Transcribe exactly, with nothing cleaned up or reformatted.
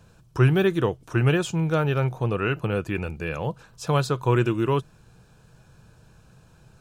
불멸의 기록, 불멸의 순간이라는 코너를 보내드렸는데요. 생활 속 거리두기로